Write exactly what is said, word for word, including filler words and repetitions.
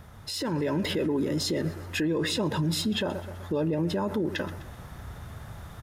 项梁铁路沿线只有向塘西站和梁家渡站。